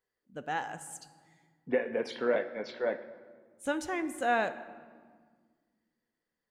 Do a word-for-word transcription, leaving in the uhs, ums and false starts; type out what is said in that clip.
the best. Yeah, that's correct. That's correct. Sometimes uh,